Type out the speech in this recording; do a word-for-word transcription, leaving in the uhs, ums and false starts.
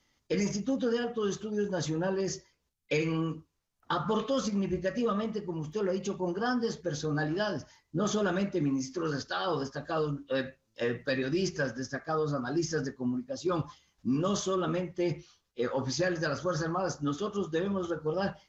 El Instituto de Altos Estudios Nacionales en, aportó significativamente, como usted lo ha dicho, con grandes personalidades, no solamente ministros de Estado, destacados eh, eh, periodistas, destacados analistas de comunicación, no solamente eh, oficiales de las Fuerzas Armadas. Nosotros debemos recordar